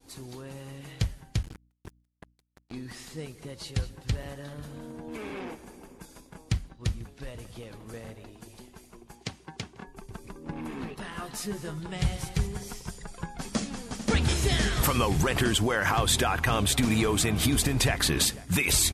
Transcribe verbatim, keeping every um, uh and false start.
to where you think that you're better. Well, you better get ready. Bow to the masters. Break it down. From the Renters Warehouse dot com studios in Houston, Texas, this